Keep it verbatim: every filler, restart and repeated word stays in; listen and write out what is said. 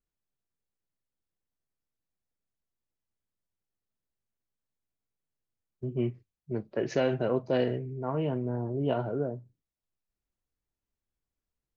Ừ. hử. Mà tại sao em phải ô tê, nói anh à, lý do thử rồi.